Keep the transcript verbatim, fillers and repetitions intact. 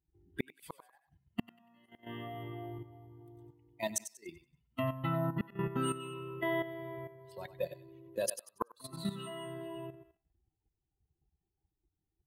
B flat, and C. Just like that. That's the verses.